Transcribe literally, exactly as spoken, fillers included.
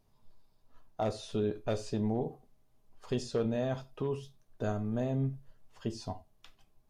À, ce, à ces mots frissonnèrent tous d'un même frisson.